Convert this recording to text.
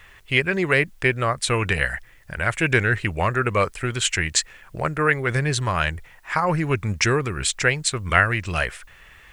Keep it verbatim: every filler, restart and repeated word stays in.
He at any rate did not so dare, and after dinner he wandered about through the streets, wondering within his mind how he would endure the restraints of married life.